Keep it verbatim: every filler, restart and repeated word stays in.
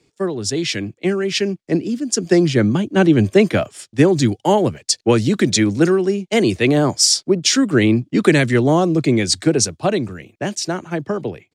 fertilization, aeration, and even some things you might not even think of. They'll do all of it, while you can do literally anything else. With TruGreen, you can have your lawn looking as good as a putting green. That's not hyperbole.